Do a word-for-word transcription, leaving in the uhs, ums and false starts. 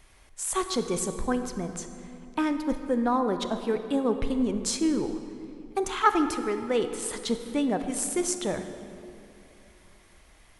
Such a disappointment, and with the knowledge of your ill opinion too, and having to relate such a thing of his sister.